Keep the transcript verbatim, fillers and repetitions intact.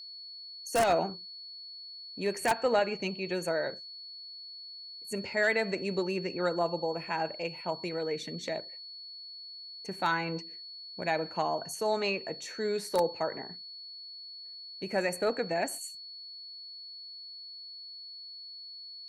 So you accept the love you think you deserve. It's imperative that you believe that you're lovable to have a healthy relationship, to find what I would call a soulmate, a true soul partner. Because I spoke of this